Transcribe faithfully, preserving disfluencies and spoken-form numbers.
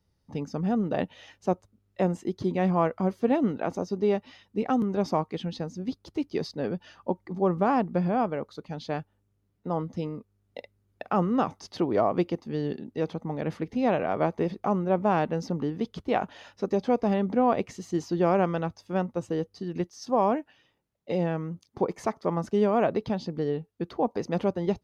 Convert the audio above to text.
någonting som händer. Så att ens ikigai har, har förändrats. Alltså det, det är andra saker som känns viktigt just nu. Och vår värld behöver också kanske någonting annat, tror jag. Vilket vi, jag tror att många reflekterar över. Att det är andra värden som blir viktiga. Så att jag tror att det här är en bra exercis att göra. Men att förvänta sig ett tydligt svar eh, på exakt vad man ska göra. Det kanske blir utopiskt. Men jag tror att en jätte